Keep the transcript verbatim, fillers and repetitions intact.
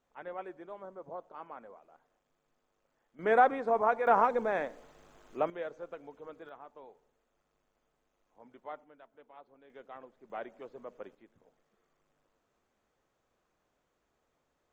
आने वाले दिनों में हमें बहुत काम आने वाला है। मेरा भी सौभाग्य रहा कि मैं लंबे अरसे तक मुख्यमंत्री रहा, तो होम डिपार्टमेंट अपने पास होने के कारण उसकी बारीकियों से मैं परिचित हूं।